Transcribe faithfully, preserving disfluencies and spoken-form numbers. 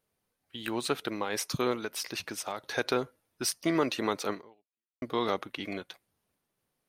Wie Joseph de Maistre letztlich gesagt hätte, ist niemand jemals einem europäischen Bürger begegnet.